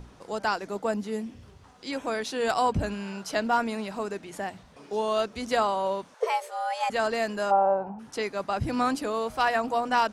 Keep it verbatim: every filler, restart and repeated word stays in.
我打了个冠军，一会儿是 Open 前八名以后的比赛。我比较佩服叶教练的这个把乒乓球发扬光大。